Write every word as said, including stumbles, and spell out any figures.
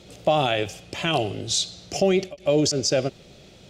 five pounds, zero point zero seven seven.